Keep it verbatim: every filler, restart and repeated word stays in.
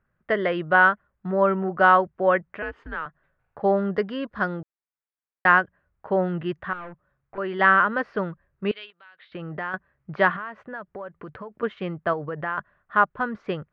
ꯇ ꯂꯩꯕ ꯃꯣꯔꯃꯨꯒꯥꯎ ꯄꯣꯔꯠ ꯇ꯭ꯔꯁꯠꯅ ꯈꯣꯡꯗꯒꯤ ꯐꯪꯕ ꯃꯆꯥꯛ, ꯈꯣꯡꯒꯤ ꯊꯥꯎ, ꯀꯣꯏꯂꯥ ꯑꯃꯁꯨꯡ ꯃꯤꯔꯩꯕꯥꯛꯁꯤꯡꯗ ꯖꯍꯥꯖꯅ ꯄꯣꯠ ꯄꯨꯊꯣꯛ ꯄꯨꯁꯤꯟ ꯇꯧꯕꯗ ꯍꯥꯞꯐꯝꯁꯤꯡ